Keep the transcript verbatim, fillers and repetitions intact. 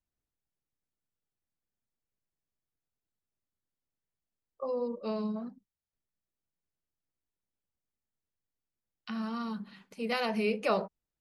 Ừ, ừ. À, thì ra là thế, kiểu